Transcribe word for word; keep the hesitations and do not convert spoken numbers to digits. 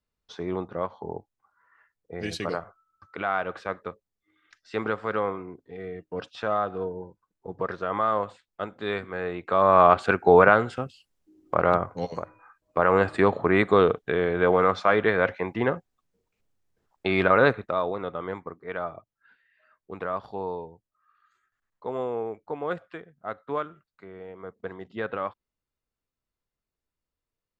conseguir un trabajo eh, Físico. para... Claro, exacto. Siempre fueron eh, por chat o, o por llamados. Antes me dedicaba a hacer cobranzas para, Oh, para, para un estudio jurídico de, de Buenos Aires, de Argentina. Y la verdad es que estaba bueno también porque era un trabajo como, como este, actual, que me permitía trabajar